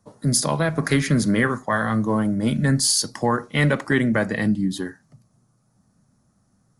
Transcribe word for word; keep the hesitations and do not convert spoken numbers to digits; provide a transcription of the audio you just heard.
Installed applications may require ongoing maintenance, support, and upgrading by the end user.